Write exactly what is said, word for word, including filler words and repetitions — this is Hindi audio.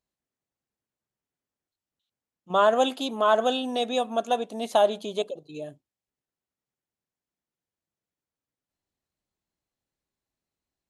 मार्वल की मार्वल ने भी अब मतलब इतनी सारी चीज़ें कर दी है।